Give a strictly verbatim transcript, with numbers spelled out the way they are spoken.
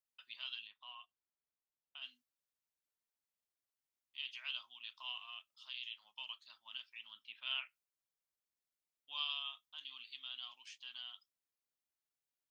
في هذا اللقاء أن يجعله لقاء خير وبركة ونفع وانتفاع، وأن يلهمنا رشدنا